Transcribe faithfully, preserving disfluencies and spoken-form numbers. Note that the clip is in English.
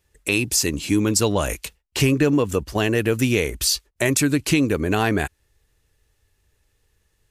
Apes and humans alike. Kingdom of the Planet of the Apes. Enter the kingdom in IMAX.